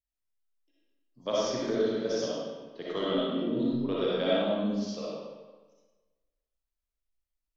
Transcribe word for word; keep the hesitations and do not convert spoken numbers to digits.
Was gefällt dir besser? Der Kölner Dom oder der Berner Münster?